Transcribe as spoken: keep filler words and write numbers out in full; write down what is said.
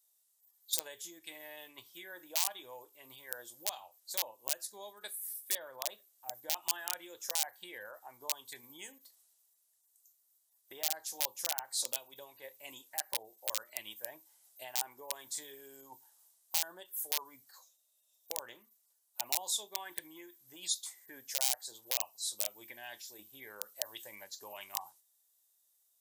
so that you can hear the audio in here as well. So let's go over to Fairlight. I've got my audio track here. I'm going to mute the actual track so that we don't get any echo or anything. And I'm going to arm it for recording. I'm also going to mute these two tracks as well so that we can actually hear everything that's going on.